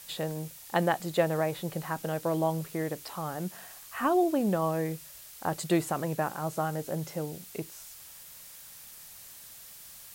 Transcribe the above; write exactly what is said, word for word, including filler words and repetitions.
and that degeneration can happen over a long period of time, how will we know uh, to do something about Alzheimer's until it's